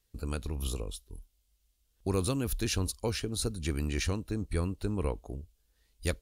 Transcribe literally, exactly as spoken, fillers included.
centymetrów wzrostu. Urodzony w tysiąc osiemset dziewięćdziesiątym piątym roku, jak